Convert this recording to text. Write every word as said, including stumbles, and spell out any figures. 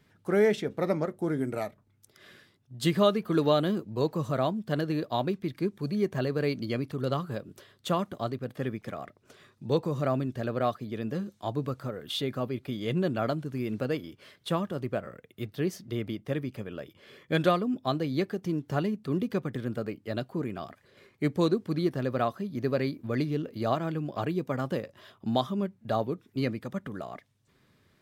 குரோயேஷிய பிரதமர் கூறுகின்றார். ஜிஹாதி குழுவான போகோ ஹராம் தனது அமைப்பிற்கு புதிய தலைவரை நியமித்துள்ளதாக சாட் அதிபர் தெரிவிக்கிறார். போகோ ஹராமின் தலைவராக இருந்த அபுபக்கர் ஷேகாவிற்கு என்ன நடந்தது என்பதை சாட் அதிபர் இத்ரிஸ் டேபி தெரிவிக்கவில்லை. என்றாலும் அந்த இயக்கத்தின் தலை துண்டிக்கப்பட்டிருந்தது என கூறினார். இப்போது புதிய தலைவராக இதுவரை வெளியில் யாராலும் அறியப்படாத மஹமட் டாவூட் நியமிக்கப்பட்டுள்ளார்.